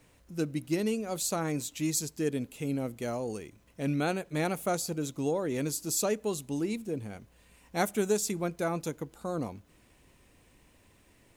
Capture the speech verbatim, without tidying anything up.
the beginning of signs Jesus did in Cana of Galilee and man- manifested his glory, and his disciples believed in him. After this, he went down to Capernaum.